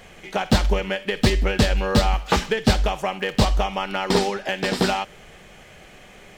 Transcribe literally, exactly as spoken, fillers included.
Attack we make the people them rock. The jacker from the packer man a roll and the block.